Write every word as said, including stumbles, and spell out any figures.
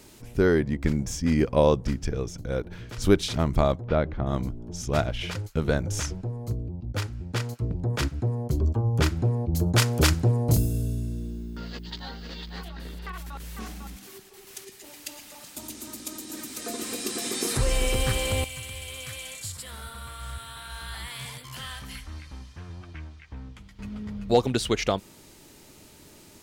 third, you can see all details at switchonpop.com slash events. Welcome to Switched On.